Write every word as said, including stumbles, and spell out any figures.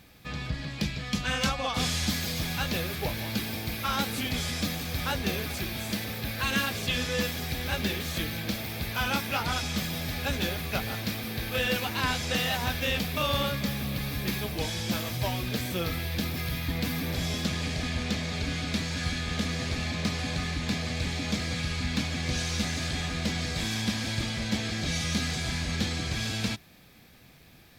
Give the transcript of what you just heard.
And I walk, I never walk, I choose, I never choose. And I shiver, I never shoot. And I fly, I never fly. Well, we're out there having fun in the warm California sun.